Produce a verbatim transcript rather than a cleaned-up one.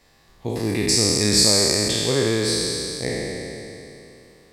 hopefully get some insight into what it is.